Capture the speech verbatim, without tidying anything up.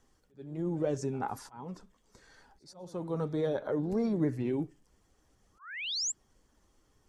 the new resin that I've found. It's also going to be a, a re-review